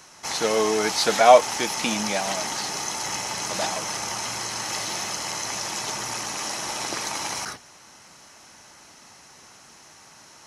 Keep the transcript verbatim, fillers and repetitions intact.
So it's about fifteen gallons, about.